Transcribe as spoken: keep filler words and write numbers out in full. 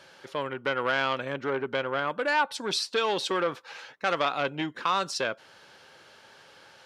iPhone had been around, Android had been around, but apps were still sort of kind of a, a new concept.